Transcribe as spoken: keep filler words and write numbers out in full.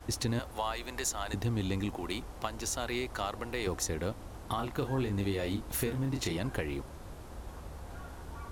ഈസ്റ്റിന് വായുവിൻ്റെ സാന്നിധ്യമില്ലെങ്കിൽ കൂടി പഞ്ചസാരയെ carbon dye oxide, alcohol എന്നിവയായി ferment ചെയ്യാൻ കഴിയും.